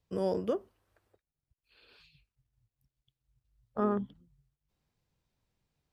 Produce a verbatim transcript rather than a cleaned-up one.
Ne oldu? Aa.